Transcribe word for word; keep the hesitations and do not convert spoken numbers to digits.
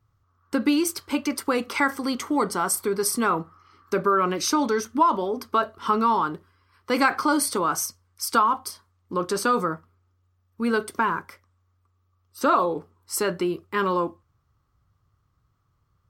The beast picked its way carefully towards us through the snow. The bird on its shoulders wobbled, but hung on. They got close to us, stopped, looked us over. We looked back. "So," said the antelope,